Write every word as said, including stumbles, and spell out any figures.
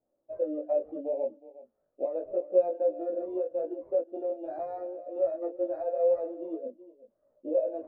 سيحاسبهم. ولا شك أن الذرية بشكل عام يأنس على والديهم يأنس